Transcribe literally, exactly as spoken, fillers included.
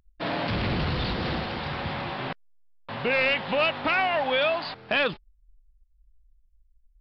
Bigfoot Power Wheels has